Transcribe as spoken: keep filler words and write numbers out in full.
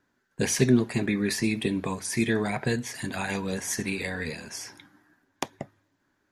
The signal can be received in both Cedar Rapids and Iowa City areas.